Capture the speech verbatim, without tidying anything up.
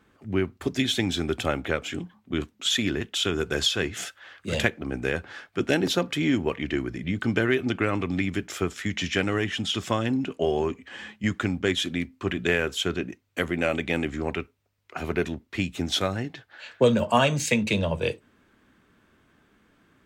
We'll put these things in the time capsule. We'll seal it so that they're safe, protect yeah. them in there. But then it's up to you what you do with it. You can bury it in the ground and leave it for future generations to find, or you can basically put it there so that every now and again, if you want to have a little peek inside. Well, no, I'm thinking of it